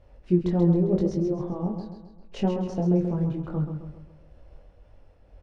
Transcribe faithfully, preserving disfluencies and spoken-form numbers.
If you tell me what is in your heart, chance I may find you come.